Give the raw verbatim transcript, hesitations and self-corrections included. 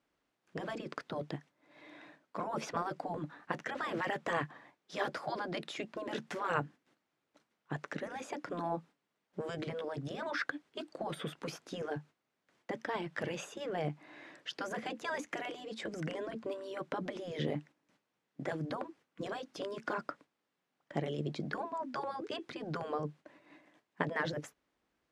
Говорит кто-то: «Кровь с молоком, открывай ворота, я от холода чуть не мертва». Открылось окно, выглянула девушка и косу спустила. Такая красивая, что захотелось королевичу взглянуть на нее поближе. Да в дом не войти никак. Королевич думал, думал и придумал. Однажды